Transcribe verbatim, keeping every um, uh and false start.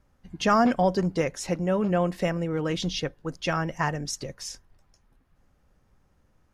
John Alden Dix had no known family relationship with John Adams Dix.